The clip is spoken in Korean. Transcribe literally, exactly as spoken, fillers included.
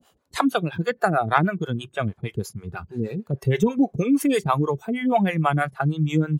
참석을 하겠다라는 그런 입장을 밝혔습니다. 네. 그러니까 대정부 공세장으로 활용할 만한 상임위원